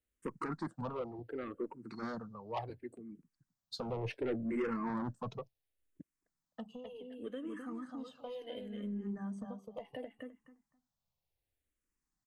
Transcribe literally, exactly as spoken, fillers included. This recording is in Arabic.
فكرتي في مرة إن ممكن علاقتكم تتغير لو واحدة فيكم حصل لها مشكلة كبيرة أو قعدت فترة؟ أكيد، وده بيخوفني شوية لأن الصداقة بتحتاج